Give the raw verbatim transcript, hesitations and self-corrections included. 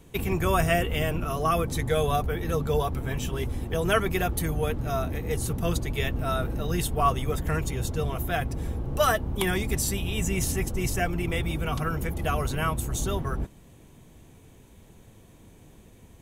It can go ahead and allow it to go up. It'll go up eventually. It'll never get up to what uh, it's supposed to get, uh, at least while the U S currency is still in effect. But, you know, you could see easy sixty, seventy, maybe even one hundred fifty dollars an ounce for silver.